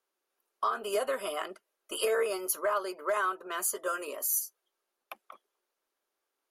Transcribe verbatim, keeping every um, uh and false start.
On the other hand, the Arians rallied round Macedonius.